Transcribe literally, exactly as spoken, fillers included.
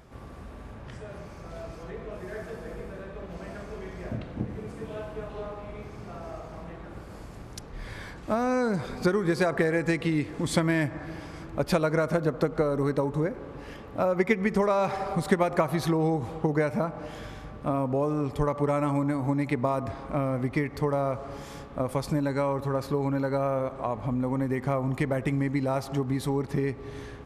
ज़रूर, जैसे आप कह रहे थे कि उस समय अच्छा लग रहा था जब तक रोहित आउट हुए। विकेट भी थोड़ा उसके बाद काफ़ी स्लो हो, हो गया था। बॉल थोड़ा पुराना होने होने के बाद विकेट थोड़ा फंसने लगा और थोड़ा स्लो होने लगा। आप हम लोगों ने देखा उनके बैटिंग में भी लास्ट जो बीस ओवर थे